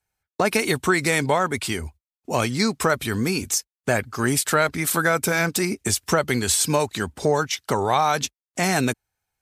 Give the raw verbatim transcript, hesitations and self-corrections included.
Like at your pregame barbecue. While you prep your meats, that grease trap you forgot to empty is prepping to smoke your porch, garage, and the